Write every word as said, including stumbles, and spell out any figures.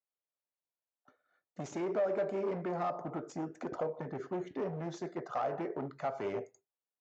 Die Seeberger GmbH produziert getrocknete Früchte, Nüsse, Getreide und Kaffee.